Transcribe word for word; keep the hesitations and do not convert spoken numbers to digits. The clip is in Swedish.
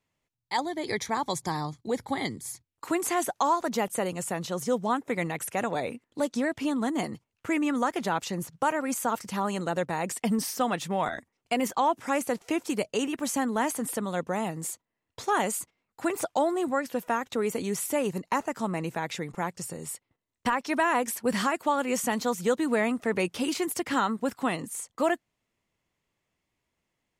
Elevate your travel style with Quince. Quince has all the jet-setting essentials you'll want for your next getaway, like European linen, premium luggage options, buttery soft Italian leather bags, and so much more. And is all priced at fifty to eighty percent less than similar brands. Plus, Quince only works with factories that use safe and ethical manufacturing practices. Pack your bags with high-quality essentials you'll be wearing for vacations to come with Quince. Go to